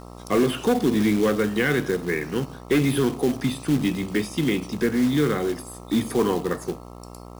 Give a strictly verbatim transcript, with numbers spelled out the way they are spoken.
allo scopo di riguadagnare terreno e di compi studi ed investimenti per migliorare il, il fonografo.